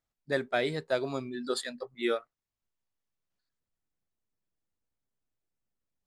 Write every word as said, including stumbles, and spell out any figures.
del país está como en mil doscientos millones.